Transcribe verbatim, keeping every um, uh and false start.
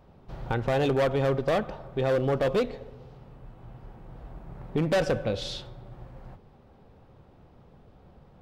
And finally, what we have to thought? We have one more topic, interceptors.